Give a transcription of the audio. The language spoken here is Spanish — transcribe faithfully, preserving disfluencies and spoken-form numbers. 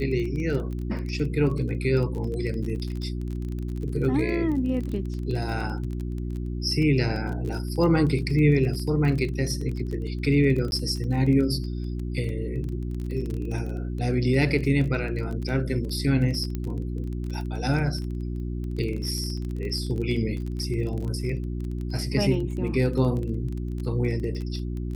he leído, yo creo que me quedo con William Dietrich. Yo creo ah, que Dietrich. la sí la, la forma en que escribe, la forma en que te, hace, que te describe los escenarios, eh, la, la habilidad que tiene para levantarte emociones con, con las palabras es, es sublime, si debemos decir. Así que buenísimo. Sí, me quedo con, con William Dietrich.